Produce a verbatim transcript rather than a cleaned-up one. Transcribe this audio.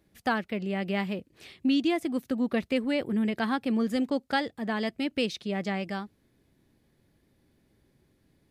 गिरफ्तार कर लिया गया है। मीडिया से गुफ्तगू करते हुए उन्होंने कहा कि मुलजिम को कल अदालत में पेश किया जाएगा।